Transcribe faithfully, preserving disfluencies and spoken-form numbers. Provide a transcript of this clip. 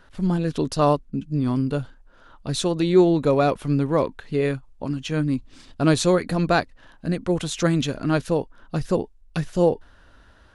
From my little tartan yonder, I saw the yawl go out from the rock here on a journey, and I saw it come back, and it brought a stranger, and I thought, I thought, I thought...